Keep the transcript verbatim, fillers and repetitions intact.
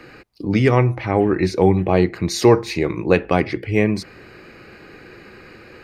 Leon Power is owned by a consortium led by Japan's